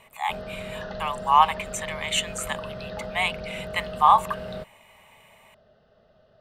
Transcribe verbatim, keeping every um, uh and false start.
thing. There are a lot of considerations that we need to make that involve